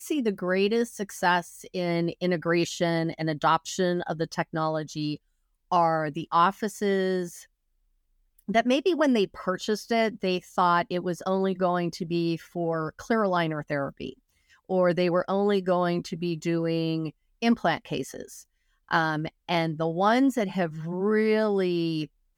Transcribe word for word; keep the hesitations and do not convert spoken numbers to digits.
see the greatest success in integration and adoption of the technology are the offices that maybe when they purchased it, they thought it was only going to be for clear aligner therapy, or they were only going to be doing implant cases. Um, and the ones that have really